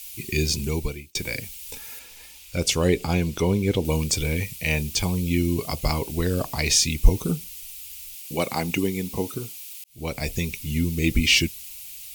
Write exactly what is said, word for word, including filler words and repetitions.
is nobody today. That's right, I am going it alone today and telling you about where I see poker, what I'm doing in poker, what I think you maybe should